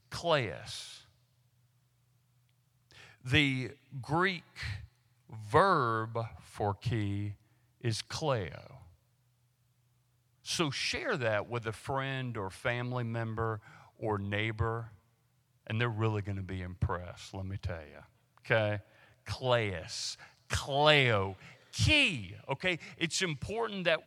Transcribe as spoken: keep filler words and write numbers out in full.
kleos. The Greek verb for key is kleo. So share that with a friend or family member or neighbor, and they're really going to be impressed, let me tell you. Okay? Kleos, kleo, key. Okay? It's important that